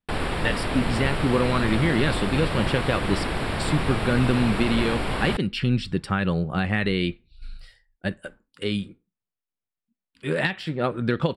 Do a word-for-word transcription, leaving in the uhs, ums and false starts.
That's exactly what I wanted to hear. Yeah, so if you guys want to check out this Super Gundam video, I even changed the title. I had a... a, a actually, they're called